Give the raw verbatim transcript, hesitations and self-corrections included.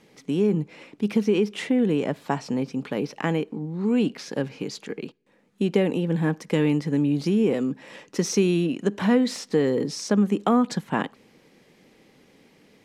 to the inn because it is truly a fascinating place and it reeks of history. You don't even have to go into the museum to see the posters, some of the artefacts.